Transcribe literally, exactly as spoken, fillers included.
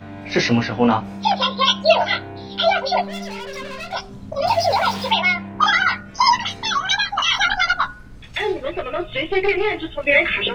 是什么时候呢？就前天一月五号。哎呀，不是，你们这不是有本事吗？那你们怎么能随随便便就从别人卡上